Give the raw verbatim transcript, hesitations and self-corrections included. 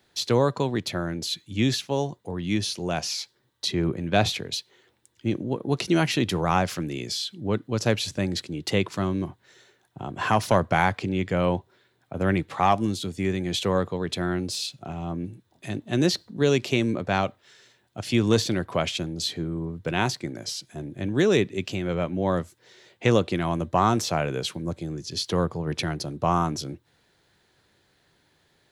historical returns useful or useless to investors? I mean, what, what can you actually derive from these? What what types of things can you take from? Um, how far back can you go? Are there any problems with using historical returns? Um, and, and this really came about a few listener questions who've been asking this. And, and really it, it came about more of, hey, look, you know, on the bond side of this, when I'm looking at these historical returns on bonds, and